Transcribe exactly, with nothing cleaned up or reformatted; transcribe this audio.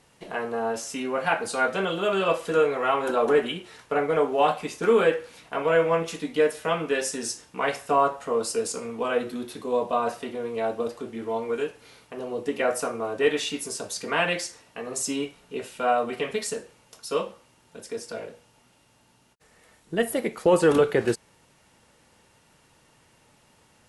and uh, see what happens. So I've done a little bit of fiddling around with it already, but I'm going to walk you through it, and what I want you to get from this is my thought process and what I do to go about figuring out what could be wrong with it, and then we'll dig out some uh, data sheets and some schematics and then see if uh, we can fix it. So let's get started. Let's take a closer look at this.